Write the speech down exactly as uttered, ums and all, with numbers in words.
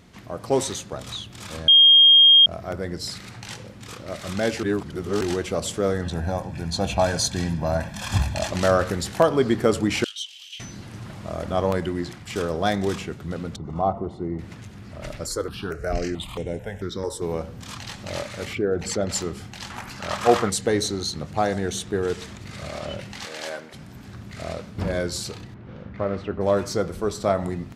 our closest friends. And uh, I think it's a measure to which Australians are held in such high esteem by uh, Americans, partly because we share so much. Uh, not only do we share a language, a commitment to democracy, uh, a set of shared values, but I think there's also a, uh, a shared sense of uh, open spaces and a pioneer spirit. Uh, and uh, as Prime Minister Gillard said the first time we